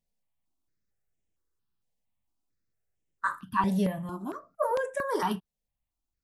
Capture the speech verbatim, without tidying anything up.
italiano, ma oh, também. Ai,